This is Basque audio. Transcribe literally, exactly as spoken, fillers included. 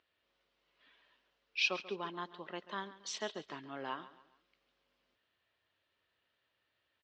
Sortu banatu horretan zer eta nola?